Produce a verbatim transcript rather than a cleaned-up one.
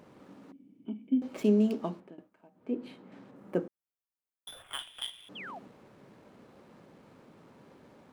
After thinning of the cartilage, the